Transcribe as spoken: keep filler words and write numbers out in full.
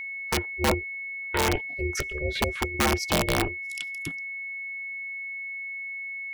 exclusive football stadium.